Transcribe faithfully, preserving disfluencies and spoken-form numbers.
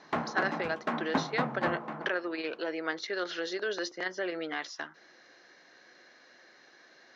S'ha de fer la trituració per a reduir la dimensió dels residus destinats a eliminar-se.